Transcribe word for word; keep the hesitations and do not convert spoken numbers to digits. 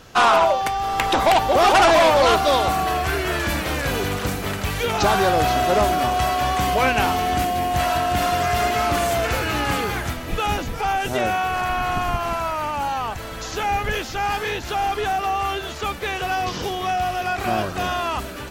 ¡Golazo! Xavi Alonso, fenómeno. Buena. ¡De España! ¡Xavi, Xavi, Xavi Alonso! ¡Qué gran jugada de la Roja!